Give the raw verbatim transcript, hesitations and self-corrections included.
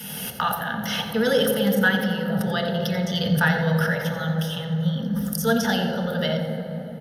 Awesome. It really expands my view of what a guaranteed and viable curriculum can mean. So let me tell you a little bit